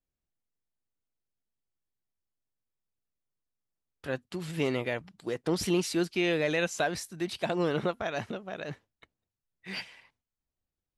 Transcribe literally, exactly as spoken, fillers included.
Pra tu ver, né, cara? É tão silencioso que a galera sabe se tu deu descarga ou não na parada, na parada.